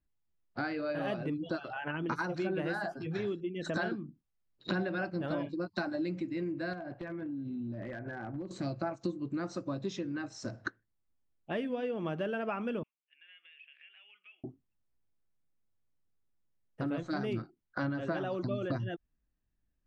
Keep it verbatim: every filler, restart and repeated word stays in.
ايوه ايوه اقدم انت. بقى، انا عامل السي عارف، في، خلي جهزت بقى، السي في والدنيا خل... تمام. خلي بالك انت لو تمام. فضلت على لينكد ان ده تعمل، يعني بص هتعرف تظبط نفسك وهتشيل نفسك. ايوه ايوه، ما ده اللي انا بعمله، ان انا بقى شغال اول باول. انت انا فاهمني؟ فاهمك انا شغال فاهمك اول انا باول ان فاهم. انا